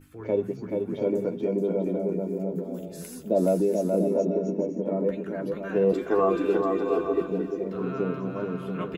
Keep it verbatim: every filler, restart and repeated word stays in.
Cariche superficiali per cento dalla destra, dalla destra,